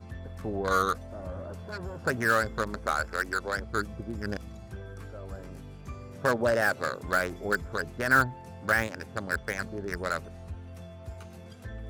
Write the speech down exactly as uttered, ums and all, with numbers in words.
for uh, a service, like you're going for a massage, or you're going for to get your nails, you're going for whatever, right? Or it's for a dinner, right? And it's somewhere fancy or whatever.